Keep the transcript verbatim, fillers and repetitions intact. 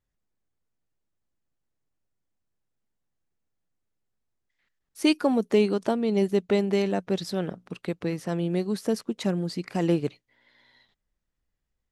Sí, como te digo, también es depende de la persona, porque pues a mí me gusta escuchar música alegre.